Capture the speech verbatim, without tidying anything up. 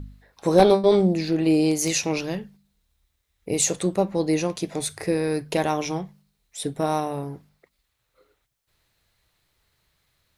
Pour rien au monde, je les échangerais. Et surtout pas pour des gens qui pensent que qu'à l'argent. C'est pas.